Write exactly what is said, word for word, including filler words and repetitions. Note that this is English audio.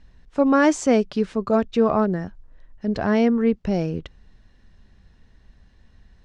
For my sake you forgot your honor, and I am repaid.